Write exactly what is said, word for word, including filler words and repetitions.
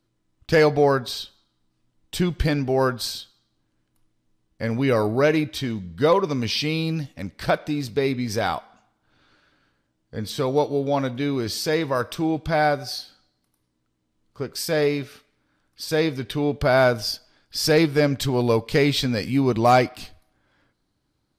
tailboards, two pin boards, and we are ready to go to the machine and cut these babies out. And so what we'll want to do is save our tool paths, click save, save the tool paths, save them to a location that you would like.